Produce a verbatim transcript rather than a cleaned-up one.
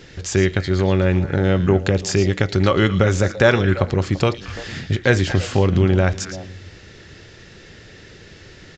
cégeket, vagy az online broker cégeket, hogy na ők bezzeg termelik a profitot, és ez is most fordulni látszik.